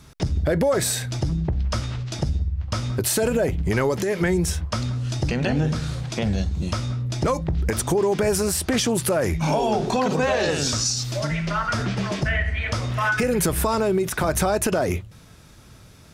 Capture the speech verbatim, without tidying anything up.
Hey boys, it's Saturday. You know what that means? Game day? Game day, yeah. Nope, it's Korobaz's Specials Day. Oh, Korobaz! Head into Whānau Meets Kaitaia today.